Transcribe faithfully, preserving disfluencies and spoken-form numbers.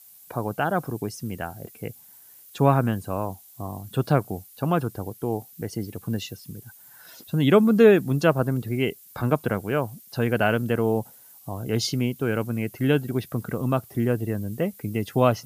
하고 따라 부르고 있습니다. 이렇게 좋아하면서 어, 좋다고, 정말 좋다고 또 메시지를 보내주셨습니다. 저는 이런 분들 문자 받으면 되게 반갑더라고요. 저희가 나름대로 어, 열심히 또 여러분에게 들려드리고 싶은 그런 음악 들려드렸는데 굉장히 좋아하시